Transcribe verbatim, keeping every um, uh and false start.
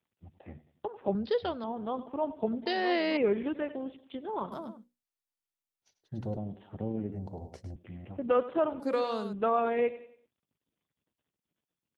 같아. 그럼 범죄잖아. 난 그런 범죄에 연루되고 싶지는 않아. 너랑 잘 어울리는 것 같은 느낌이라. 너처럼 그런 너의